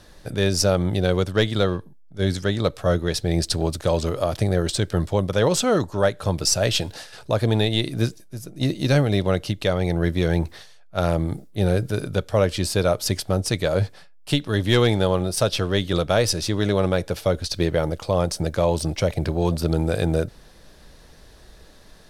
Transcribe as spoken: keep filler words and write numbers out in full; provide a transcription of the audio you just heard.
There's, um, you know, with regular those regular progress meetings towards goals, are, I think they're super important, but they're also a great conversation. Like, I mean, you, you, you don't really want to keep going and reviewing, um, you know, the, the product you set up six months ago. Keep reviewing them on such a regular basis. You really want to make the focus to be around the clients and the goals and tracking towards them and the, and the